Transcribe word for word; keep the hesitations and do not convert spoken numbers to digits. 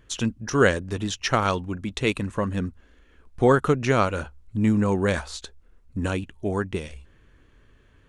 constant dread that his child would be taken from him, poor Kojata knew no rest, night or day.